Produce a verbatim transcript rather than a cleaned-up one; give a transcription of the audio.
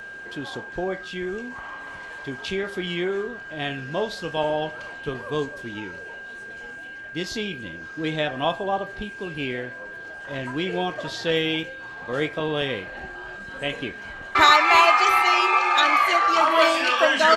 to support you, to cheer for you, and most of all, to vote for you. This evening, we have an awful lot of people here, and we want to say, break a leg. Thank you. Hi, Majesty. I'm Cynthia Green from